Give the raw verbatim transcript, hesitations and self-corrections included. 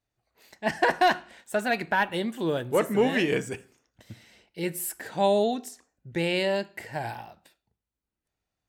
Sounds like a bad influence. What movie it? is it? It's called Bear Cub.